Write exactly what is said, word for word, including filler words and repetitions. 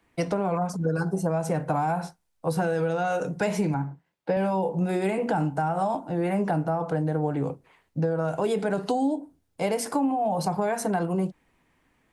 que todo lo hablas adelante y se va hacia atrás. O sea, de verdad, pésima. Pero me hubiera encantado, me hubiera encantado aprender voleibol. De verdad. Oye, pero tú eres como, o sea, juegas en algún equipo.